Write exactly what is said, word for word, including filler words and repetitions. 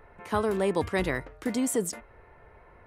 Color label printer produces